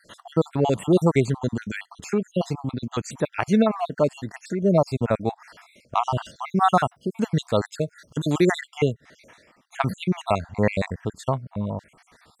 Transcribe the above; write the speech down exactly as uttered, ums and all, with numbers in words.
뭐 집에서 계신 분들도 출근하시는 분들도 진짜 마지막 날까지 출근하시느라고 아 얼마나 힘듭니까, 그렇죠? 근데 우리가 이렇게 참습니다. 네, 그렇죠. 어.